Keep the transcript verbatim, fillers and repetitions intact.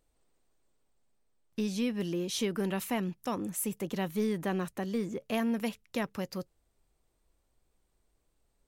I juli tjugohundrafemton sitter gravida Nathalie en vecka på ett hotell